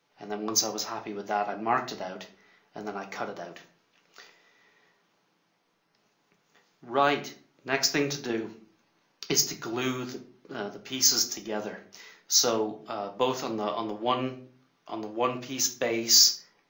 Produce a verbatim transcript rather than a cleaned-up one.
And then once I was happy with that, I marked it out, and then I cut it out. Right, next thing to do is to glue the, uh, the pieces together. So uh, both on the on the one on the one piece base